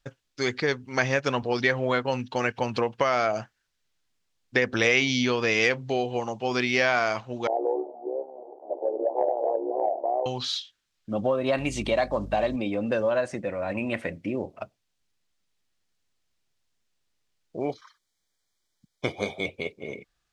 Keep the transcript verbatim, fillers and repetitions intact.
Tú es que, imagínate, no podría jugar con, con el control pa- de Play o de Xbox, o no podría jugar mouse. No podrías ni siquiera contar el millón de dólares si te lo dan en efectivo. Uf,